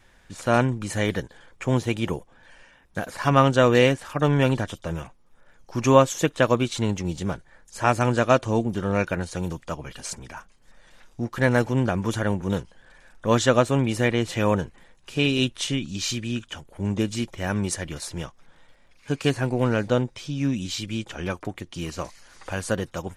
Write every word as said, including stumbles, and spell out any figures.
발사한 미사일은 총 세 기로 사망자 외에 서른 명이 다쳤다며 구조와 수색 작업이 진행 중이지만 사상자가 더욱 늘어날 가능성이 높다고 밝혔습니다. 우크라이나군 남부사령부는 러시아가 쏜 미사일의 제어는 케이에이치 이십이 공대지 대함미사일이었으며 흑해 상공을 날던 티유 이십이 전략폭격기에서 발사됐다고